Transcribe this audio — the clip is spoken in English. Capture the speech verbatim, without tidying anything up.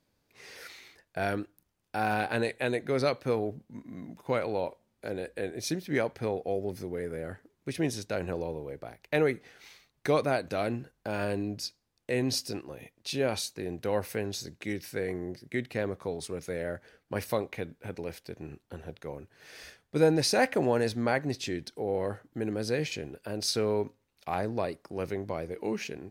Um, uh, and it and it goes uphill quite a lot, and it, and it seems to be uphill all of the way there, which means it's downhill all the way back. Anyway, got that done, and instantly, just the endorphins, the good things, the good chemicals were there. My funk had, had lifted and, and had gone. But then the second one is magnitude or minimization. And so I like living by the ocean